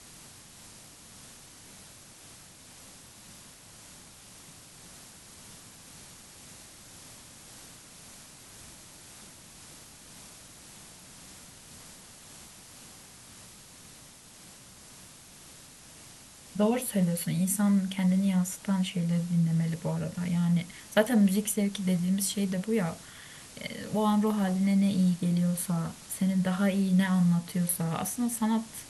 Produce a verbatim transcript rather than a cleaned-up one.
Doğru söylüyorsun. İnsan kendini yansıtan şeyleri dinlemeli bu arada. Yani zaten müzik zevki dediğimiz şey de bu ya. E, O an ruh haline ne iyi geliyorsa, senin daha iyi ne anlatıyorsa. Aslında sanat